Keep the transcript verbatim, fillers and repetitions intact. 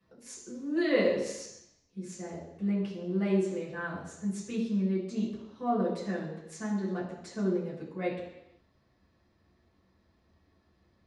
"What's this?" he said, blinking lazily at Alice and speaking in a deep, hollow tone that sounded like the tolling of a great